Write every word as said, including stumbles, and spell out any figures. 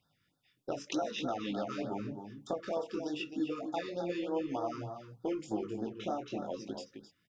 Das gleichnamige Album verkaufte sich über eine Million Mal und wurde mit Platin ausgezeichnet.